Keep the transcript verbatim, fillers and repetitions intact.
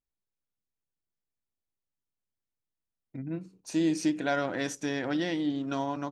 Ujú. Sí, sí, claro. Este, oye, y no, no